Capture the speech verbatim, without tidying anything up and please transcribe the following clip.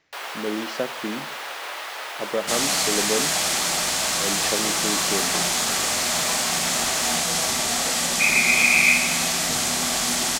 Melissa Kwee, Abraham Solomon, and Chong Fu Kim.